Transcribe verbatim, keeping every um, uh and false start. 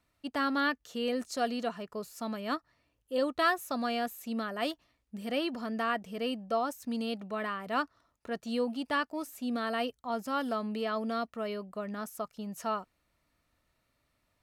चितामा खेल चलिरहेको समय एउटा समय सीमालाई धेरैभन्दा धेरै दस मिनेट बढाएर प्रतियोगिताको सीमालाई अझ लम्ब्याउन प्रयोग गर्न सकिन्छ।